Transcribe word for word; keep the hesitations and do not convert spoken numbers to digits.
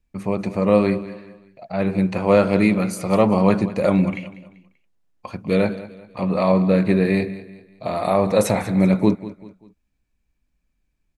في وقت فراغي، عارف انت هواية غريبة استغربها، هواية التأمل. واخد بالك؟ أقعد أقعد بقى كده إيه، أقعد أسرح في الملكوت.